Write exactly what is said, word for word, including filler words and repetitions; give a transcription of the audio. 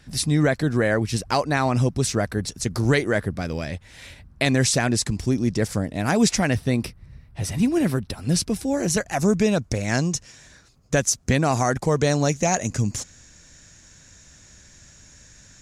this new record, Rare, which is out now on Hopeless Records. It's a great record, by the way. And their sound is completely different. And I was trying to think, has anyone ever done this before? Has there ever been a band that's been a hardcore band like that and completely...